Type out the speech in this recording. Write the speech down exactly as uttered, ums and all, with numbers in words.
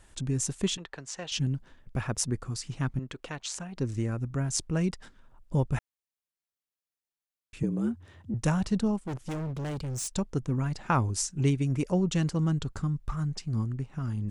to be a sufficient concession, perhaps because he happened to catch sight of the other brass plate, or perhaps humour, darted off with the old lady and stopped at the right house, leaving the old gentleman to come panting on behind.